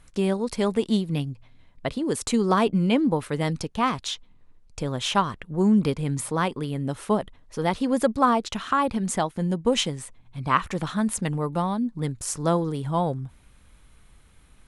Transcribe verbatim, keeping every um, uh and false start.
Gil till the evening, but he was too light and nimble for them to catch, till a shot wounded him slightly in the foot, so that he was obliged to hide himself in the bushes, and after the huntsmen were gone, limp slowly home.